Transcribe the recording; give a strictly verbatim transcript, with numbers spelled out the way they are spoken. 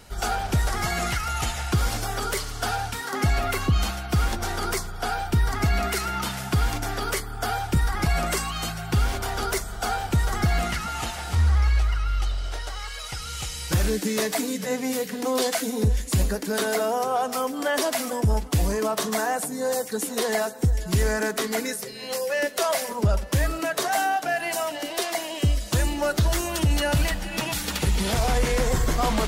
Yaki devi ek no yaki sekakarala nam nahat no hoy wat nasi ek siyak yerati minis we tawwa pennata berinam emmatum yalit haye am